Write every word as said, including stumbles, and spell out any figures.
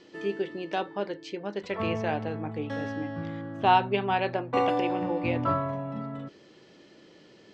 थी कुछ नहीं था, बहुत अच्छी बहुत अच्छा टेस्ट आ रहा था मकई का। इसमें साग भी हमारा दम पे तकरीबन हो गया था।